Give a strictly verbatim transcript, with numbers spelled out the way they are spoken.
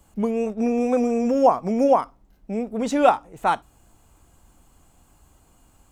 มึงมึงมึงมั่วมึงมั่วมึงกูไม่เชื่อไอ้สัตว์